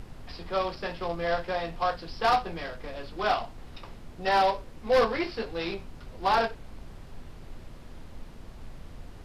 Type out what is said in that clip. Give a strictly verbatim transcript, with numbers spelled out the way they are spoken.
Mexico, Central America, and parts of South America as well. Now, more recently, a lot of